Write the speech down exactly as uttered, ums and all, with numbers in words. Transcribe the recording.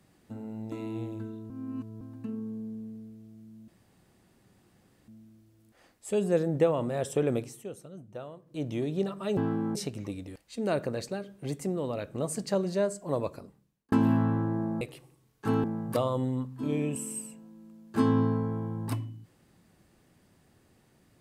Sözlerin devamı eğer söylemek istiyorsanız devam ediyor. Yine aynı şekilde gidiyor. Şimdi arkadaşlar ritimli olarak nasıl çalacağız ona bakalım. Dam, üs.